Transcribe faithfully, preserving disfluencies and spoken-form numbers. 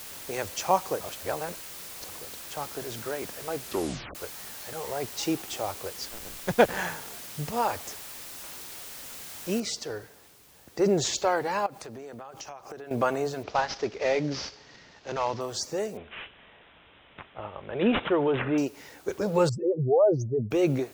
We have chocolate. Oh, smell that? Chocolate. Chocolate is great. I like chocolate. I don't like cheap chocolates. But Easter didn't start out to be about chocolate and bunnies and plastic eggs and all those things. Um, and Easter was the it was it was the big